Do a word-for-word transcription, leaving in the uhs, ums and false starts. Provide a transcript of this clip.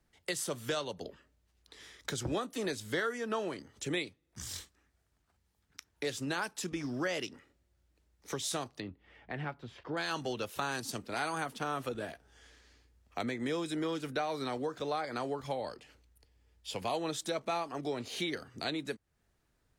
it's available. Because one thing that's very annoying to me is not to be ready for something and have to scramble to find something. I don't have time for that. I make millions and millions of dollars and I work a lot and I work hard. So if I want to step out, I'm going here. I need to